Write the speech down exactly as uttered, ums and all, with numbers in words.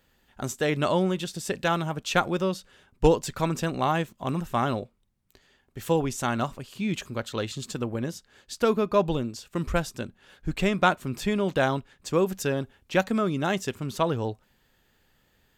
and stayed not only just to sit down and have a chat with us, but to commentate live on the final. Before we sign off, a huge congratulations to the winners, Stoke Goblins from Preston, who came back from two nil down to overturn Giacomo United from Solihull.